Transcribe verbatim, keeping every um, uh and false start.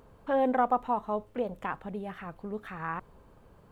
เพิ่นรปภเขาเปลี่ยนกะพอดีอะค่ะคุณลูกค้า